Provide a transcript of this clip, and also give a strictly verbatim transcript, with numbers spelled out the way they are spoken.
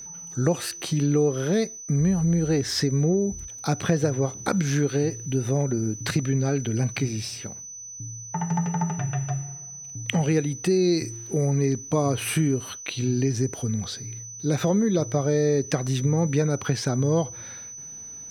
lorsqu'il aurait murmuré ces mots après avoir abjuré devant le tribunal de l'Inquisition. En réalité, on n'est pas sûr qu'il les ait prononcés. La formule apparaît tardivement, bien après sa mort,